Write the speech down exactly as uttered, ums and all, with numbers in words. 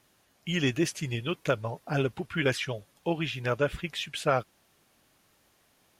Il est destiné notamment à la population originaire d'Afrique subsaharienne.